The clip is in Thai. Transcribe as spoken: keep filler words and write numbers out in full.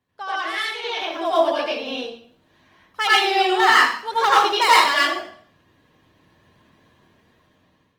ก่อนหน้าที่เด็กทำตัวปกติดีใครจะรู้ล่ะว่าเขาคิดแบบนั้น